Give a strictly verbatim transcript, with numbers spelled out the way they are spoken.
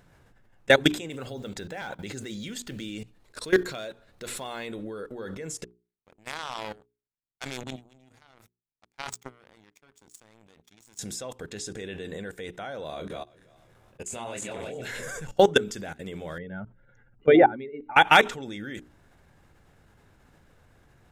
that we can't even hold them to that, because they used to be clear-cut, defined, we're, we're against it. But now, I mean, when, when you have a pastor in your church that's saying that Jesus himself participated in interfaith dialogue, it's not like you hold, hold them to that anymore, you know? But yeah, I mean, I, I totally agree.